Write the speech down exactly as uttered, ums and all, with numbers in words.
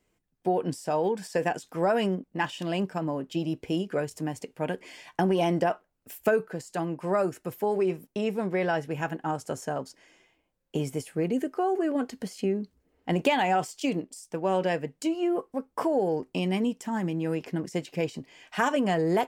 bought and sold. So that's growing national income, or G D P, gross domestic product. And we end up focused on growth before we've even realized we haven't asked ourselves, is this really the goal we want to pursue? And again, I ask students the world over, do you recall in any time in your economics education having a